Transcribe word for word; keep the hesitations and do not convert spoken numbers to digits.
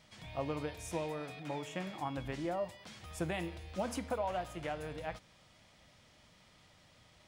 a little bit slower motion on the video. So then once you put all that together, the